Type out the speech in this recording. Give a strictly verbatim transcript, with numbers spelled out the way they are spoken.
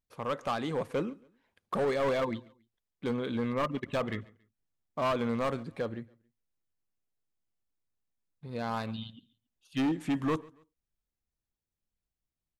اتفرجت عليه، هو فيلم قوي قوي قوي. ليون- ليوناردو دي كابريو. اه ليوناردو دي كابريو. يعني في في بلوت.